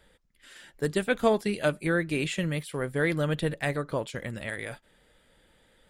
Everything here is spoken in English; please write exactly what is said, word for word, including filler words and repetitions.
The difficulty of irrigation makes for a very limited agriculture in the area.